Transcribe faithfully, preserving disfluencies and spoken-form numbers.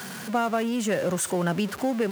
Obávají, že ruskou nabídku by